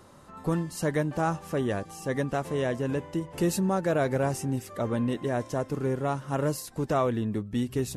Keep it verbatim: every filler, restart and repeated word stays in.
kun sagantaa fayyaati. Sagantaa fayyaa jalatti keessummaa garaagaraa isiniif qabannee dhiyaachaa turreerraa har'as kutaa waliin dubbii keessummaa